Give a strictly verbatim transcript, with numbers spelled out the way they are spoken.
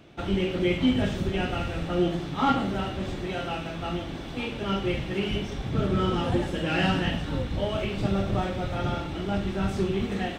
committee का शुक्रिया अदा करता हूँ, आप हज़रात का शुक्रिया अदा करता हूँ कि इतना बेहतरीन प्रोग्राम आपने सजाया है और इंशाअल्लाह तबारक व तआला अल्लाह की ज़ात से उम्मीद है